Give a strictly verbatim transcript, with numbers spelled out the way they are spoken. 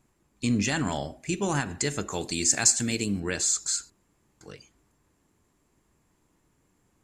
In general, people have difficulties estimating risks.